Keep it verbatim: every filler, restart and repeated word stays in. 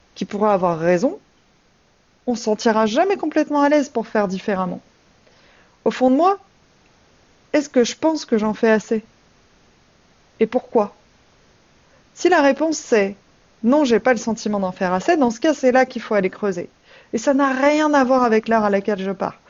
qui pourra avoir raison, on ne se sentira jamais complètement à l'aise pour faire différemment. Au fond de moi, est-ce que je pense que j'en fais assez? Et pourquoi? Si la réponse c'est « non, j'ai pas le sentiment d'en faire assez », dans ce cas, c'est là qu'il faut aller creuser. Et ça n'a rien à voir avec l'heure à laquelle je pars.